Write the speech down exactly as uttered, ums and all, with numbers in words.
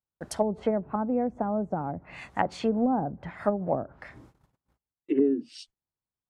told Sheriff Javier Salazar that she loved her work. His